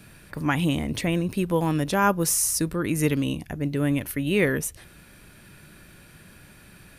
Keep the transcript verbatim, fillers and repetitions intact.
of my hand. Training people on the job was super easy to me. I've been doing it for years.